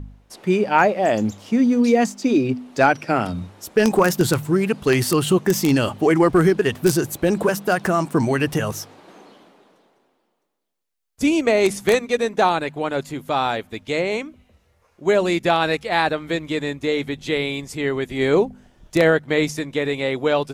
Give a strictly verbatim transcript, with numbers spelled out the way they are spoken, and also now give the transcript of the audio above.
P I N Q U E S T dot com. SpinQuest is a free-to-play social casino. Void where prohibited. Visit spin quest dot com for more details. D-Mace, Vingan and Donick, one oh two point five The Game. Willie Donick, Adam Vingan, and David Janes here with you. Derek Mason getting a Will